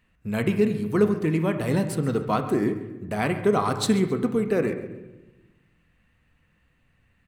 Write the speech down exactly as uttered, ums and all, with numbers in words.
நடிகர் இவ்வளவு தெளிவா டயலாக் சொன்னதை பார்த்து டைரக்டர் ஆச்சரியப்பட்டு போயிட்டாரு.